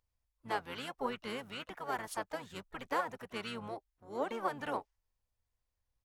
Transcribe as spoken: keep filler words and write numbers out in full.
நான் வெளியே போயிட்டு வீட்டுக்கு வர சத்தம் எப்படித்தான் அதுக்கு தெரியுமோ, ஓடி வந்துரும்.